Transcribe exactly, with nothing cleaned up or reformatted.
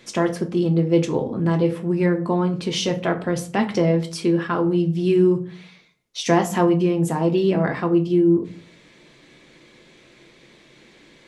starts with the individual, and that if we are going to shift our perspective to how we view stress, how we view anxiety, or how we view